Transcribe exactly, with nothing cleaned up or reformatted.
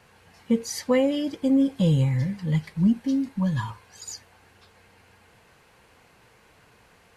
It swayed in the air like weeping willows.